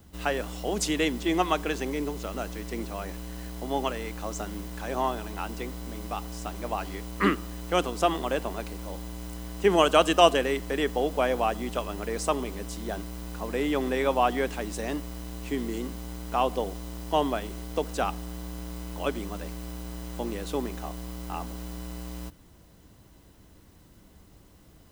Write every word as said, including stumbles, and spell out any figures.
係好似你唔知啱乜嗰啲聖經，通常都係最精彩嘅。好唔好？我哋求神啟開我哋眼睛，明白神嘅話語。今日同心，我哋一同去祈禱。天父，我哋再一次多謝你，俾你寶貴嘅話語作為我哋嘅生命嘅指引。求你用你嘅話語去提醒、勸勉、教導、安慰、督責、改變我哋。奉耶穌名求，阿門。